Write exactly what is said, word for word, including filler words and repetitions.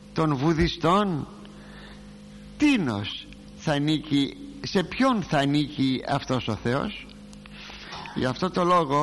των βουδιστών? Τίνος θα ανήκει, σε ποιον θα ανήκει αυτός ο Θεός? Γι' αυτό το λόγο